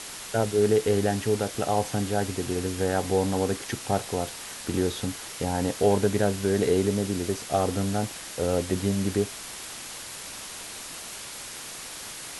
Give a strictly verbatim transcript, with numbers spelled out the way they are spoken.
Daha böyle eğlence odaklı Alsancak'a gidebiliriz veya Bornova'da küçük park var biliyorsun. Yani orada biraz böyle eğlenebiliriz. Ardından e, dediğim gibi